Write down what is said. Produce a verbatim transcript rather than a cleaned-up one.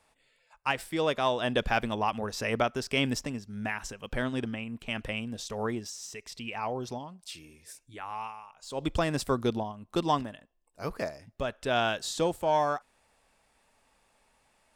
I feel like I'll end up having a lot more to say about this game. This thing is massive. Apparently the main campaign, the story, is sixty hours long. Jeez. Yeah. So I'll be playing this for a good long, good long minute. Okay. But uh, so far,